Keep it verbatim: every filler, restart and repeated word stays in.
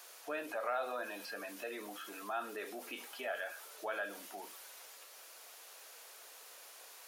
Fue enterrado en el cementerio musulmán de Bukit Kiara, Kuala Lumpur.